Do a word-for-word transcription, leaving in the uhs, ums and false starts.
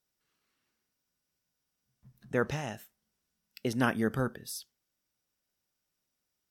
Their path is not your purpose.